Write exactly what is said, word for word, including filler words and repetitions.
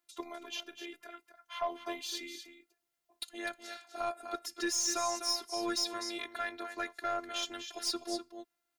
to manage the data, how they see it. Yeah, uh, but this sounds always for me a kind of like uh, Mission Impossible.